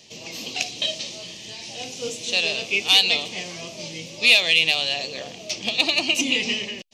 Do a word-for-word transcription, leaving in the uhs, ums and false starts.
That's so stupid. Shut up. Okay, I know. We already know that, girl.